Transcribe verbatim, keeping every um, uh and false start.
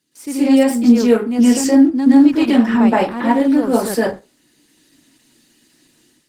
Serious injured नेरसोन नों फैदों हामबाय आरो लोगोआव सोर